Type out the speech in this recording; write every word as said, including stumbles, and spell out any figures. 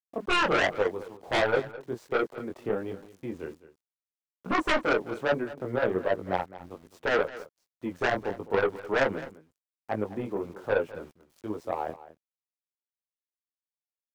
A greater effort was required to escape from the tyranny of the Caesars. This effort was rendered familiar by the maxims of the Stoics, the example of the bravest Romans, and the legal encouragement of suicide.